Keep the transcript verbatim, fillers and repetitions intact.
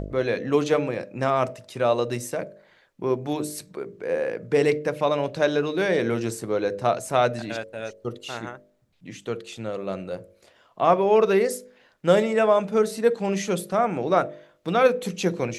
böyle loca mı ne artık kiraladıysak. Bu, bu e, Belek'te falan oteller oluyor ya locası böyle ta, sadece işte Evet evet. üç dört kişi Aha. üç dört kişinin ağırlandığı. Abi oradayız. Nani ile Van Persie ile konuşuyoruz, tamam mı? Ulan bunlar da Türkçe konuşuyor.